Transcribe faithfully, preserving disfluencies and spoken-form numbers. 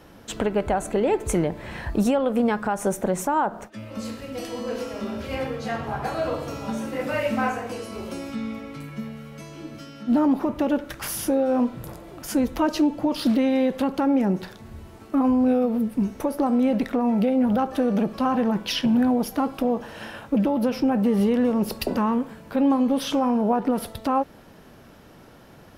Își pregătească lecțiile, el vine acasă stresat. Și câte cuvântele, Pierul Ceaplaga, vă rog frumos, întrebări în baza textului. Am hotărât să, să facem curs de tratament. Am fost la medic, la Ungheni, o dat dreptare la Chișinău, a stat o douăzeci și unu de zile în spital. Când m-am dus și l-am luat la spital,